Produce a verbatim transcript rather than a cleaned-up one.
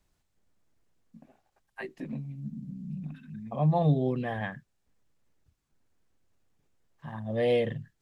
Ahí ten- Vamos una. A ver.